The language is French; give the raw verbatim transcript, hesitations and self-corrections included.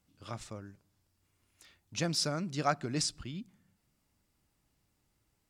raffole. Jameson dira que l'esprit